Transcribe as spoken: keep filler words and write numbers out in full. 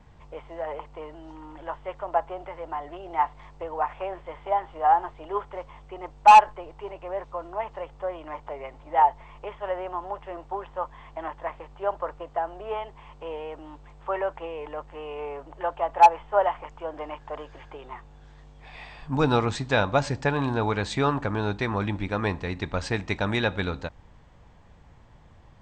este, los excombatientes de Malvinas, peguajenses, sean ciudadanos ilustres, tiene parte, tiene que ver con nuestra historia y nuestra identidad. Eso le dimos mucho impulso en nuestra gestión, porque también eh, fue lo que, lo que, lo que atravesó la gestión de Néstor y Cristina. Bueno, Rosita, vas a estar en la inauguración, cambiando de tema olímpicamente, ahí te pasé, te cambié la pelota.